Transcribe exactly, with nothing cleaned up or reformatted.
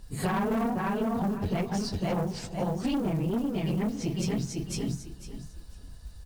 Gala Gala Complex of Greenery Inner City.